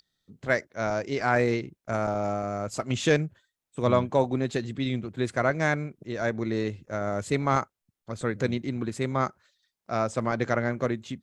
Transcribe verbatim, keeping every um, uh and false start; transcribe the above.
track uh, A I uh, submission. So kalau hmm. kau guna ChatGPT untuk tulis karangan, A I boleh uh, semak, oh, sorry turn it in boleh semak uh, sama ada karangan kau di